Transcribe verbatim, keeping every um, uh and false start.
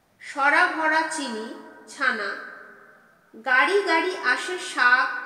সরা ভরা চিনি ছানা, গাড়ি গাড়ি আসে শাক